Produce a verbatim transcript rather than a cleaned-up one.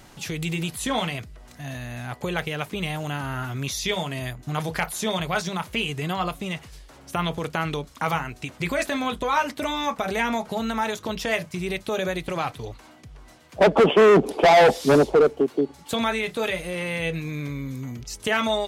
cioè di dedizione eh, a quella che alla fine è una missione, una vocazione, quasi una fede, no? Alla fine stanno portando avanti. Di questo e molto altro parliamo con Mario Sconcerti. Direttore, ben ritrovato. Eccoci, ciao, buonasera a tutti. Insomma, direttore, ehm, stiamo